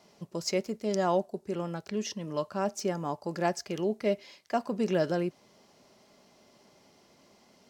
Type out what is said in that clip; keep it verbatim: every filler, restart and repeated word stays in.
posjetitelja okupilo na ključnim lokacijama oko gradske luke kako bi gledali